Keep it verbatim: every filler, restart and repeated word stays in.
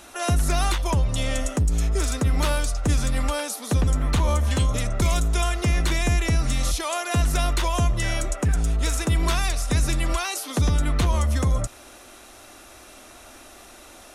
Запомни, я занимаюсь, я занимаюсь музонным любовью. И тот, кто не верил, еще раз запомним. Я занимаюсь, я занимаюсь музонным любовью.